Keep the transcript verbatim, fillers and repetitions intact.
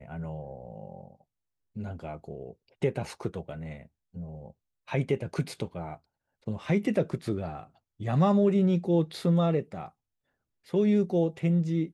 あのー、なんかこう、着てた服とかね、あのー、履いてた靴とか、その履いてた靴が山盛りにこう積まれた、そういうこう展示